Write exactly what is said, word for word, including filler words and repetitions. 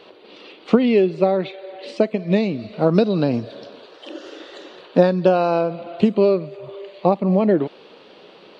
Free is our second name, our middle name. And uh, people have often wondered,